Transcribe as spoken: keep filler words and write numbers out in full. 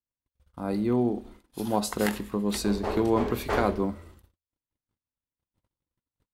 Aí eu vou mostrar aqui para vocês aqui o amplificador.